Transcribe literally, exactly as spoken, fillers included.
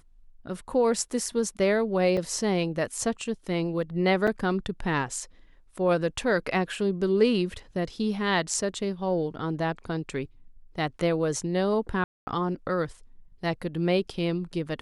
Of course, this was their way of saying that such a thing would never come to pass, for the Turk actually believed that he had such a hold on that country that there was no power on earth that could make him give it